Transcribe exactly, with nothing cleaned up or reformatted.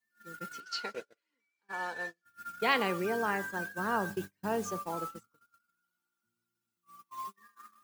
yoga teacher. Um, yeah, and I realized like, wow, because of all the physical